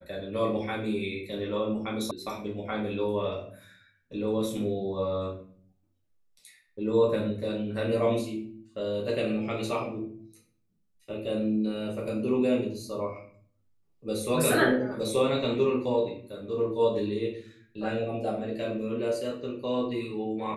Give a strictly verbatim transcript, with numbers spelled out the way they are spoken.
كان اللي هو المحامي كان اللي هو المحامي صاحب المحامي اللي هو اللي هو اسمه اللي هو كان كان هاني رمزي. فده كان المحامي صاحبه. فكان فكان دوره جامد الصراحة. بس هو بس كان انا دوره بس هو انا كان دور القاضي كان دور القاضي اللي ايه اللي هاني رمزي عمال يكلم بيقول لي يا سيادة القاضي وما